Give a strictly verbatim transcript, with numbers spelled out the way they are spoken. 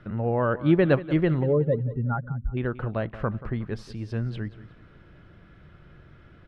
lore, even if, even lore that you did not complete or collect from previous seasons, or